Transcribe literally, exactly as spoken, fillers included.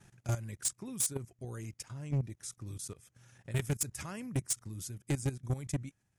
an exclusive or a timed exclusive. And if it's a timed exclusive, is it going to be